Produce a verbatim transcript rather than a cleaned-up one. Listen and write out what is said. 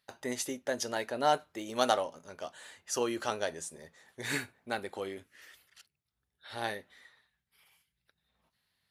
発展していったんじゃないかなって今ならなんかそういう考えですね。なんでこういう、はい。